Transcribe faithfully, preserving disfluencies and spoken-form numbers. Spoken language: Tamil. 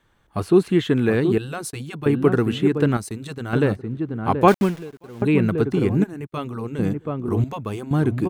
அசோசியேஷன்ல எல்லாம் செய்ய பயப்படுற விஷயத்த நான் செஞ்சதுனால அபார்ட்மெண்ட்ல இருக்கிறவங்க என்னை பத்தி என்ன நினைப்பாங்களோன்னு ரொம்ப பயமா இருக்கு.